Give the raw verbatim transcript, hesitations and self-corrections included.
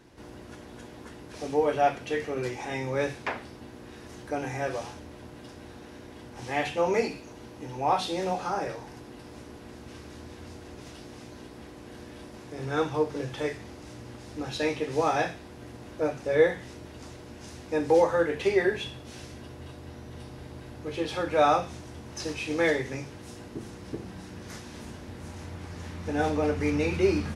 The boys I particularly hang with are going to have a, a national meet in Wauseon, Ohio. And I'm hoping to take my sainted wife up there and bore her to tears, which is her job since she married me. And I'm going to be knee deep